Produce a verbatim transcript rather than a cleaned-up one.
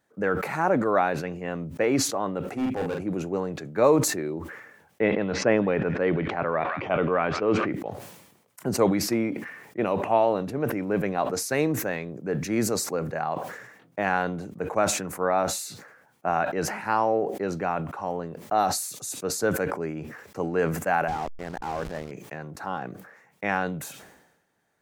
they're categorizing him based on the people that he was willing to go to in, in the same way that they would categorize those people. And so we see, you know, Paul and Timothy living out the same thing that Jesus lived out. And the question for us uh, is, how is God calling us specifically to live that out in our day and time? And